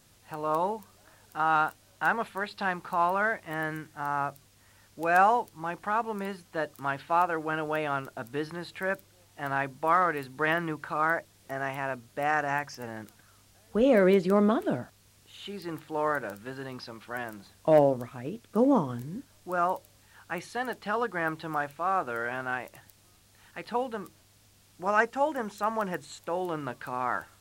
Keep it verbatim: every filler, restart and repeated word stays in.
Hello? Uh, I'm a first-time caller, and, uh, well, my problem is that my father went away on a business trip, and I borrowed his brand-new car, and I had a bad accident. Where is your mother? She's in Florida, visiting some friends. All right, go on. Well, I sent a telegram to my father, and I... I told him... Well, I told him someone had stolen the car.